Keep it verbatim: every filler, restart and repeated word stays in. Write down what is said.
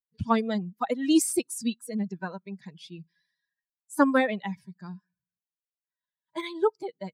deployment for at least six weeks in a developing country, somewhere in Africa. And I looked at that